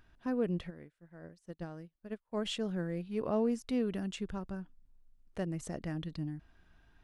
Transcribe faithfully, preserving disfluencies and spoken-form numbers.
I wouldn't hurry for her, said Dolly, but of course she'll hurry. You always do, don't you, Papa? Then they sat down to dinner.